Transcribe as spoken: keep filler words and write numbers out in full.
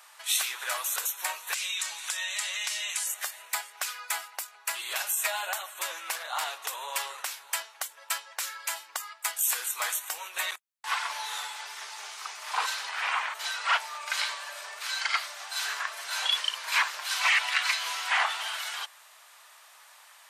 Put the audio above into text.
Și vreau să spun te iubesc, iar seara până ador, să-ți mai spun de